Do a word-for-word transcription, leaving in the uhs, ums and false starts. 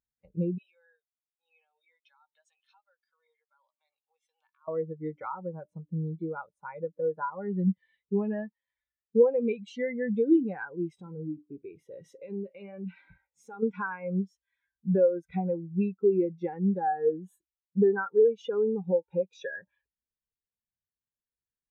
maybe your, you know, your job doesn't cover career development within the hours of your job, and that's something you do outside of those hours, and you want to you want to make sure you're doing it at least on a weekly basis. And and sometimes those kind of weekly agendas, they're not really showing the whole picture.